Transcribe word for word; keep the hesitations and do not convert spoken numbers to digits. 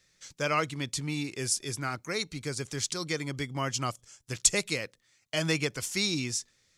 that argument to me is is not great, because if they're still getting a big margin off the ticket and they get the fees,